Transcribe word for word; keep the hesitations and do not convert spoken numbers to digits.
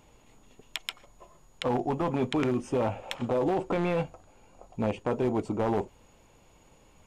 Удобнее пользоваться головками. Значит, потребуется головка